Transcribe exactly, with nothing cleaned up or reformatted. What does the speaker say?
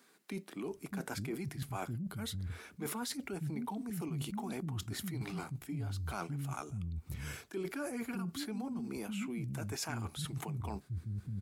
Τίτλο «Η κατασκευή της Βάγκας» με βάση το εθνικό μυθολογικό έπος της Φινλανδίας Κάλεβάλα. Τελικά έγραψε μόνο μία σουίτα τεσσάρων συμφωνικών